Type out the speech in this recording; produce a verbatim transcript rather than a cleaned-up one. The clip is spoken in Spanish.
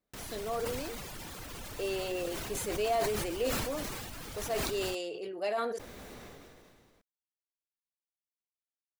enorme eh, que se vea desde lejos, cosa que el lugar a donde